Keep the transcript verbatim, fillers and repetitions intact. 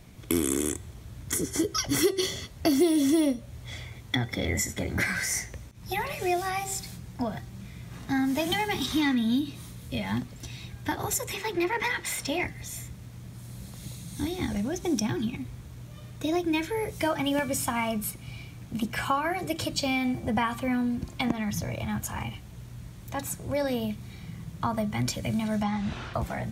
Okay, this is getting gross. You know what I realized? What? Um, they've never met Hammy. Yeah. But also, they've, like, never been upstairs. Oh, yeah, they've always been down here. They, like, never go anywhere besides the car, the kitchen, the bathroom, and the nursery and outside. That's really all they've been to. They've never been over